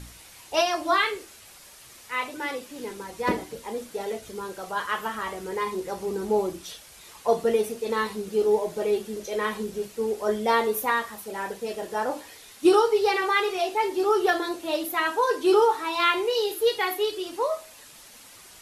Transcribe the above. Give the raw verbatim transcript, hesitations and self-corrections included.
Ewan adimani fina majala fi anis jalatti man qaba arra hada mana hin qabuna moji obbolee sitina hinjiru obbolee tincina hinjirtu ollaan isaa kasila dhufee gargaaro jiru biyya namaani beekan jiru yaman keessaafuu jiru hayaanni isii tasiitiifu